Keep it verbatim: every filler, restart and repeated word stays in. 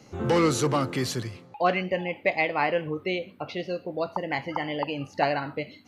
बोलो जुबान केसरी। और इंटरनेट पे ऐड वायरल होते अक्षय सर को बहुत सारे मैसेज आने लगे इंस्टाग्राम पे,